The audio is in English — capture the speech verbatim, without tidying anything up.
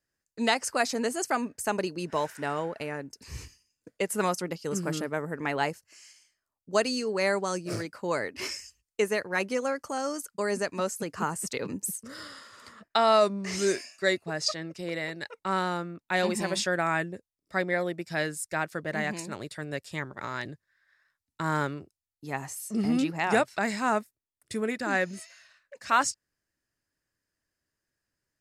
Next question. This is from somebody we both know, and it's the most ridiculous mm-hmm. question I've ever heard in my life. What do you wear while you record? Is it regular clothes or is it mostly costumes? Um, great question, Kaden. Um, I always mm-hmm. have a shirt on, primarily because, God forbid, mm-hmm. I accidentally turn the camera on. Um, yes, mm-hmm. and you have. Yep, I have. Too many times. Cost.